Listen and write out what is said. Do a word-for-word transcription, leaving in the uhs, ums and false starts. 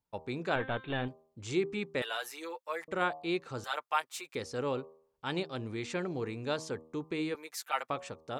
Shopping कार्टांतल्यान JP Palazzio ultra एक हजार पांचशीं कॅसरोल आनी अन्वेषण मोरिंगा सट्टू पेय मिक्स काडपाक शकता?